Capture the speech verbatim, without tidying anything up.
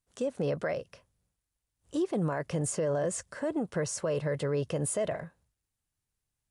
Give me a break. Even Mark Consuelos couldn't persuade her to reconsider.